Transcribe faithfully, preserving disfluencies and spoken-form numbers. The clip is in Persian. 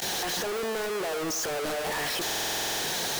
اصلا من در این سالهای اخیر